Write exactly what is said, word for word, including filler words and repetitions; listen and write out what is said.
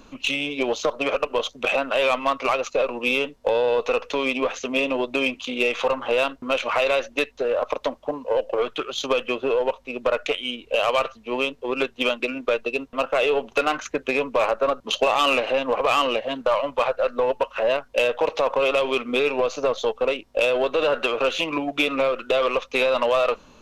kii iyo wasaqdi wax dhan isku baxeen ayaga maanta lacag iska aruuriyeen oo taraktooyin wax sameeyeen wadooyinkii ay furan hayaan meesha waxa ilaa sideed afartan kun oo qaxooti cusub ah joogay oo waqtiga barakacii abaarta joogeen oo la diiwaan gelin baa degan marka ayagu banaanka iska degan baa hadana musqul aan lahayn waxba aan lahayn daacun baa had aad looga baqaya korta kore ilaa weel meer waa sidaas oo kale wadada hadda raashin lagu geyn lahaa daawa laftigeedana waa